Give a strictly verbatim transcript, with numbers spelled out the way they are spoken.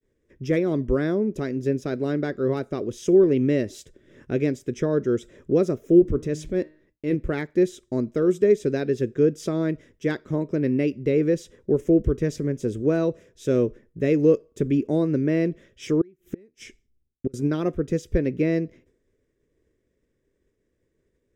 Jayon Brown, Titans inside linebacker, who I thought was sorely missed against the Chargers, was a full participant in practice on Thursday, so that is a good sign. Jack Conklin and Nate Davis were full participants as well, so they look to be on the mend. Sharif Finch was not a participant again.